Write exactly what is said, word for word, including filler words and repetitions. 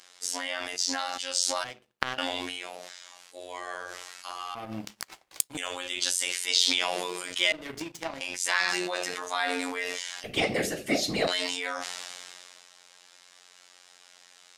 Slam, it's not just like animal meal or, um, you know, where they just say fish meal. Again, they're detailing exactly what they're providing you with. Again, there's a fish meal in here.